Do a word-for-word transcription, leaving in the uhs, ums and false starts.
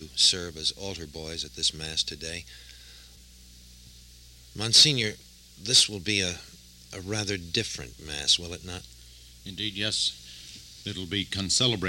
serve as altar boys at this Mass today. Monsignor, this will be a, a rather different Mass, will it not? Indeed, yes. It'll be concelebrated